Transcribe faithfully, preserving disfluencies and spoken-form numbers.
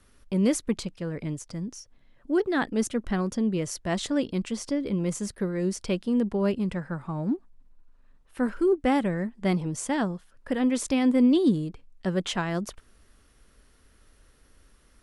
In this particular instance, would not Mister Pendleton be especially interested in Missus Carew's taking the boy into her home? For who better than himself could understand the need of a child's